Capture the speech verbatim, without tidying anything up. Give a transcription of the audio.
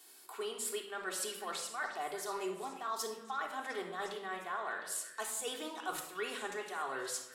Queen Sleep Number C four Smart Bed is only one thousand five hundred ninety-nine dollars, a saving of three hundred dollars.